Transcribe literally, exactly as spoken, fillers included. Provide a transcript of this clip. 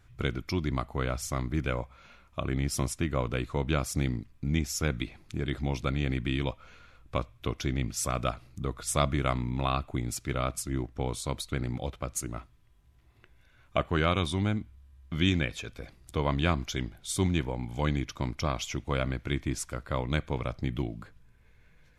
pred čudima koja sam video, ali nisam stigao da ih objasnim ni sebi, jer ih možda nije ni bilo, pa to činim sada, dok sabiram mlaku inspiraciju po sopstvenim otpacima. Ako ja razumem, vi nećete, to vam jamčim sumnjivom vojničkom čašću koja me pritiska kao nepovratni dug.